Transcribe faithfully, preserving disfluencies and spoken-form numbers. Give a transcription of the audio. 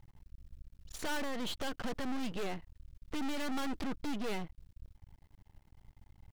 साढ़ा रिश्ता खत्म होई गेआ ऐ ते मेरा मन त्रुट्टी गेआ ऐ।